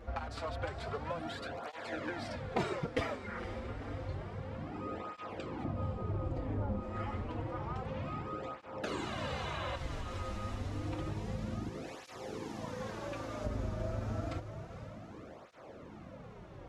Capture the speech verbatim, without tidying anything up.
Bad suspect to the most.